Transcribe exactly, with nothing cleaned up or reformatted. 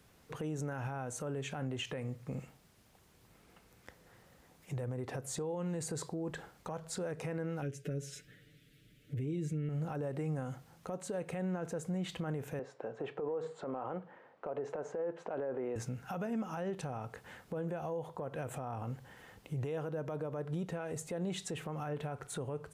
Gepriesener Herr, soll ich an dich denken. In der Meditation ist es gut, Gott zu erkennen als das Wesen aller Dinge, Gott zu erkennen als das Nicht-Manifeste, sich bewusst zu machen, Gott ist das Selbst aller Wesen. Aber im Alltag wollen wir auch Gott erfahren. Die Lehre der Bhagavad Gita ist ja nicht, sich vom Alltag zurückzuziehen.